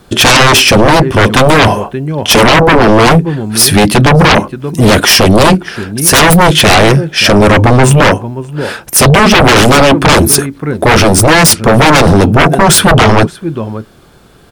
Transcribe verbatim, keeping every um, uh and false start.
Чи що ми проти нього? Чи робимо ми в світі добро? Якщо ні, це означає, що ми робимо зло. Це дуже важливий принцип. Кожен з нас повинен глибоко усвідомити